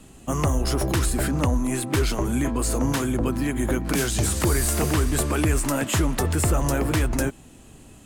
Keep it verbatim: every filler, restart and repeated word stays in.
Она уже в курсе, финал неизбежен. Либо со мной, либо двигай как прежде. Спорить с тобой бесполезно о чем-то, ты самая вредная.